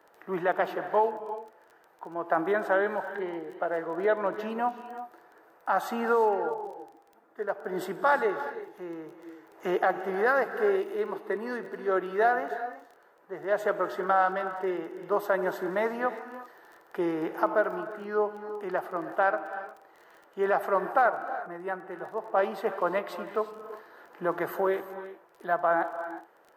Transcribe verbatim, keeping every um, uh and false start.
Luis Lacalle Pou, como también sabemos que para el gobierno chino ha sido de las principales eh, eh, actividades que hemos tenido y prioridades desde hace aproximadamente dos años y medio, que ha permitido el afrontar y el afrontar mediante los dos países con éxito lo que fue la,